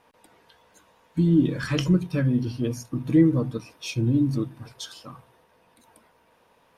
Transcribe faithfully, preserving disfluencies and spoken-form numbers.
Би халимаг тавья гэхээс өдрийн бодол шөнийн зүүд болчихлоо.